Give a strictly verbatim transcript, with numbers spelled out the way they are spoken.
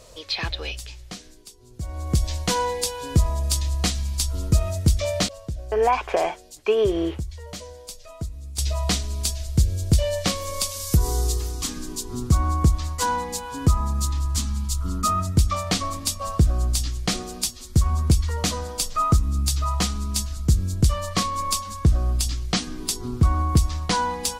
Chadwick. The letter D.